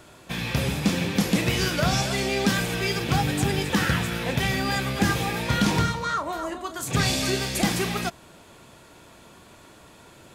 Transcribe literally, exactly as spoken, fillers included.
Put the